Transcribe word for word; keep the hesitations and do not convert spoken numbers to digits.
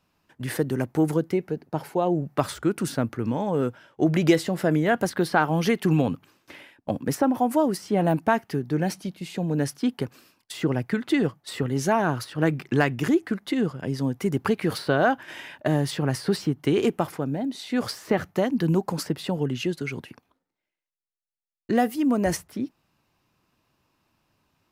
Du fait de la pauvreté peut parfois ou parce que tout simplement, heu, obligation familiale parce que ça arrangeait tout le monde. Bon, mais ça me renvoie aussi à l'impact de l'institution monastique sur la culture, sur les arts, sur l'ag l'agriculture. Ils ont été des précurseurs, heu, sur la société et parfois même sur certaines de nos conceptions religieuses d'aujourd'hui. La vie monastique